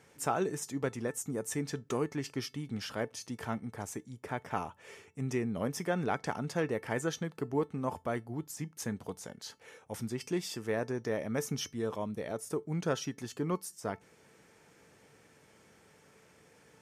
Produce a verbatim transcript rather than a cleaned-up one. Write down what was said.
Die Zahl ist über die letzten Jahrzehnte deutlich gestiegen, schreibt die Krankenkasse I K K. In den neunzigern lag der Anteil der Kaiserschnittgeburten noch bei gut siebzehn Prozent. Offensichtlich werde der Ermessensspielraum der Ärzte unterschiedlich genutzt, sagt